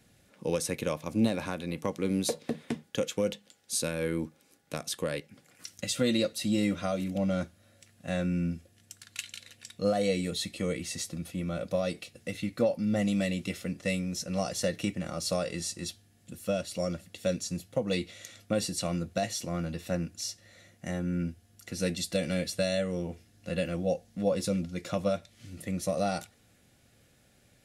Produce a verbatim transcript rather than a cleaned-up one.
always take it off. I've never had any problems, touch wood, so that's great. It's really up to you how you want to um, layer your security system for your motorbike. If you've got many many different things, and like I said, keeping it out of sight is, is the first line of defence, and it's probably most of the time the best line of defence, um, because they just don't know it's there, or they don't know what, what is under the cover and things like that.